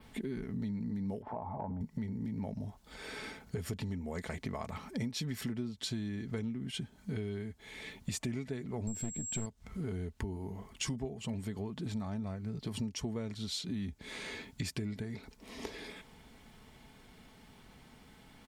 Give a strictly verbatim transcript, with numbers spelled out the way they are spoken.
øh, min, min morfar og min, min, min mormor, øh, fordi min mor ikke rigtig var der. Indtil vi flyttede til Vanløse øh, i Stilledal, hvor hun fik et job øh, på Tuborg, så hun fik råd til sin egen lejlighed. Det var sådan en toværelses i, i Stilledal.